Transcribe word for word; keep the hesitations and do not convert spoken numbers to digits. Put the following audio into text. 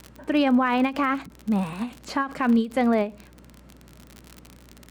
เตรียมไว้นะคะแหมชอบคำนี้จังเลย